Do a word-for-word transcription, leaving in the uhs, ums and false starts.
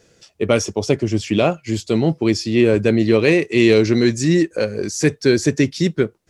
Et ben, c'est pour ça que je suis là, justement, pour essayer d'améliorer. Et euh, je me dis, euh, cette, cette équipe,